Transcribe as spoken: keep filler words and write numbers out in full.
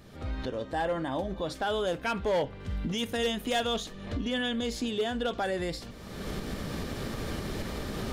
Trotaron a un costado del campo, diferenciados Lionel Messi y Leandro Paredes.